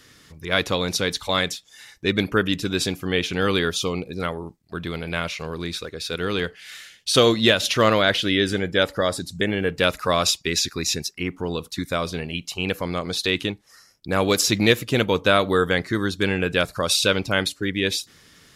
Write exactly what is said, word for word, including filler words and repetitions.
The I T E L Insights clients, they've been privy to this information earlier. So now we're, we're doing a national release, like I said earlier. So yes, Toronto actually is in a death cross. It's been in a death cross basically since April of two thousand eighteen, if I'm not mistaken. Now, what's significant about that, where Vancouver's been in a death cross seven times previous,